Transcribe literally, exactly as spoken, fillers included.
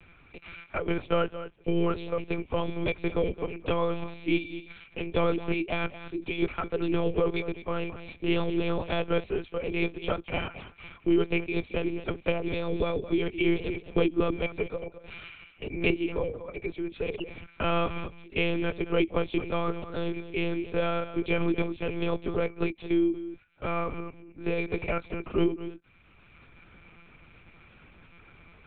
I will start for something from Mexico, from Dolly, and Dolly asks, do you happen to know where we can find the mail addresses for any of the podcasts? We were thinking of sending some fan mail while we are here in Puebla, Mexico. Mexico, I guess you would say. Um, and that's a great question, Don. And, and uh, we generally don't send mail directly to um, the, the cast and crew.